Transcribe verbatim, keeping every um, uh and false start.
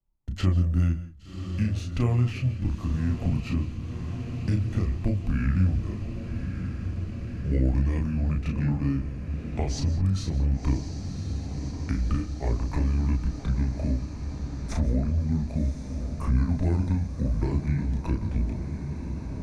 കിച്ചണിന്റെ installation പ്രക്രിയയെക്കുറിച്ച് എനിക്കല്പം പേടിയുണ്ട്. Modular യൂണിറ്റുകളുടെ അസംബ്ലി സമയത്ത് എന്റെ അടുക്കളയുടെ ഭിത്തികൾക്കോ ഫ്ലോറിങ്ങുകൾക്കോ കേടുപാടുകൾ ഉണ്ടാകില്ലെന്ന് കരുതുന്നു.